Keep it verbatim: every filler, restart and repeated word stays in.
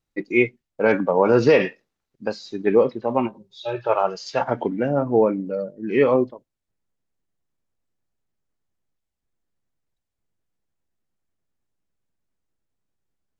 كانت إيه راكبة ولا زالت. بس دلوقتي طبعا المسيطر على الساحة كلها هو ال ال إيه آي طبعا.